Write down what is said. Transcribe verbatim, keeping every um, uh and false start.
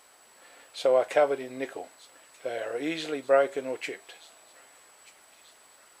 so are covered in nickel. They are easily broken or chipped.